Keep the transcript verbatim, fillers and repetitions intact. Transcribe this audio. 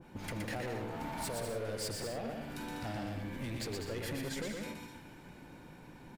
from the cattle side of the supply um, into the beef industry.